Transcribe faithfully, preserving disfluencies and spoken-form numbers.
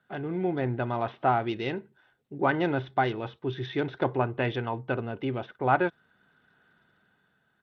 En un moment de malestar evident, guanyen espai les posicions que plantegen alternatives clares